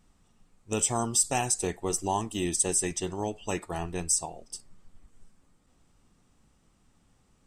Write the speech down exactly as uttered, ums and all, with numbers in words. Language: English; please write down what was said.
The term "spastic" was long used as a general playground insult.